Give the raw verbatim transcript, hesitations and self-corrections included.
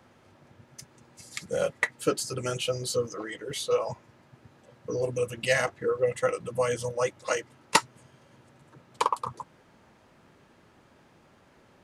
that fits the dimensions of the reader. So with a little bit of a gap here, we're going to try to devise a light pipe.